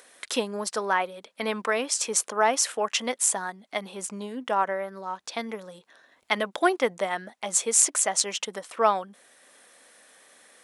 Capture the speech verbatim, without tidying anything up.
The king was delighted, and embraced his thrice fortunate son and his new daughter-in-law tenderly, and appointed them as his successors to the throne.